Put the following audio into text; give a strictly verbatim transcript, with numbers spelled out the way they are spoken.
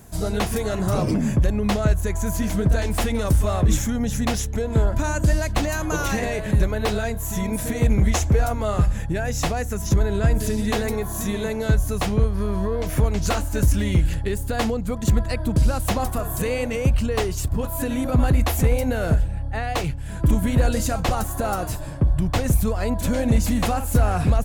an den Fingern haben, denn du malst exzessiv mit deinen Fingerfarben. Ich fühl mich wie ne Spinne. Parsel, erklär mal. Okay, denn meine Lines ziehen Fäden wie Sperma. Ja, ich weiß, dass ich meine Lines in die Länge ziehe, länger als das W W W von Justice League. Ist dein Mund wirklich mit Ektoplasma versehen? Eklig, putze lieber mal die Zähne. Ey, du widerlicher Bastard, du bist so eintönig wie Wasser.